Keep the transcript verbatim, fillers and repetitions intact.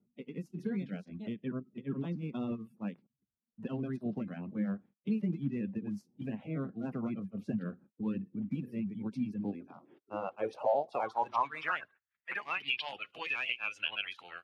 it's, it's very interesting. Yeah. It, it, it reminds me of, like, the elementary school playground, where anything that you did that was even a hair left or right of, of center would, would be the thing that you were teased and bullied about. Uh, I was tall, so I was called the Jolly Green Giant. I don't mind being tall, but boy did I hate that as an elementary schooler.